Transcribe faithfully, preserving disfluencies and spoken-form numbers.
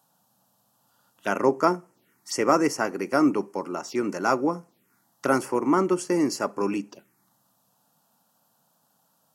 La roca se va desagregando por la acción del agua, transformándose en saprolita.